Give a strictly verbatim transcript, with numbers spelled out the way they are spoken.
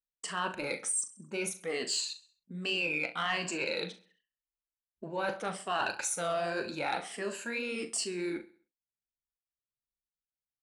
topics. This bitch. Me. I did. What the fuck? So, yeah, feel free to